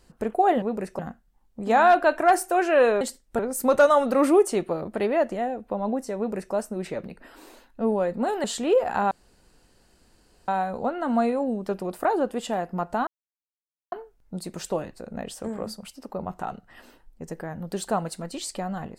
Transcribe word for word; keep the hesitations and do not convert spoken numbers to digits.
Прикольно выбрать. Я как раз тоже значит, с Матаном дружу, типа, привет, я помогу тебе выбрать классный учебник. Вот. Мы нашли, а он на мою вот эту вот фразу отвечает «Матан». Ну, типа, что это, знаешь, с вопросом, mm-hmm. что такое матан? Я такая, ну, ты же сказала математический анализ.